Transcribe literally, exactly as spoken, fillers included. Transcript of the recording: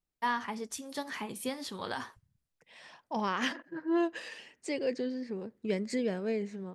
啊，还是清蒸海鲜什么的？哇，这个就是什么原汁原味是吗？